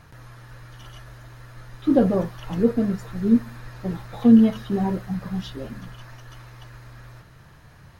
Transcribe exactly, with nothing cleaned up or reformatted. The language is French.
Tout d'abord à l'Open d'Australie pour leur première finale en Grand Chelem.